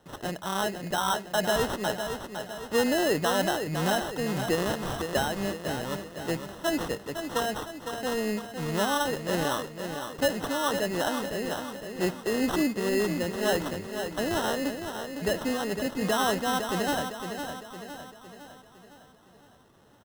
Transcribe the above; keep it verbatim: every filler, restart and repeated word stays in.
and odd dot adosna. Remove all that musty dirt, stagnant else, replace it with just clean, raw enough. Put charge of your own with easy breeze and lotion, and get two hundred fifty dollars off today.